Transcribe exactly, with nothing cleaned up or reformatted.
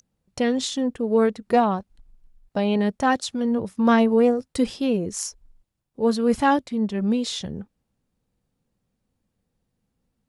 tension toward God by an attachment of my will to His was without intermission.